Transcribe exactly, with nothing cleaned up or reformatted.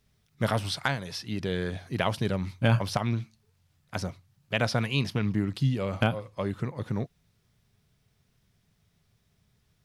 med Rasmus Ejernes i et, øh, et afsnit om, ja. om sammen, altså hvad der sådan er ens mellem biologi og, ja. og, og økonom.